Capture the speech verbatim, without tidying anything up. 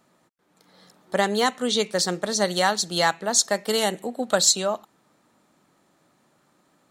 Premiar projectes empresarials viables que creen ocupació